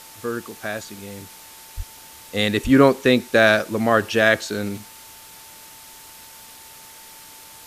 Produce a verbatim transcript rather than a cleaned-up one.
vertical passing game. And if you don't think that Lamar Jackson